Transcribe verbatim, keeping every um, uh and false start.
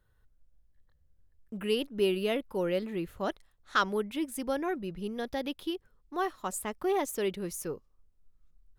Great Barrier Corel ৰীফত সামুদ্ৰিক জীৱনৰ বিভিন্নতা দেখি মই সঁচাকৈয়ে আচৰিত হৈছোঁ।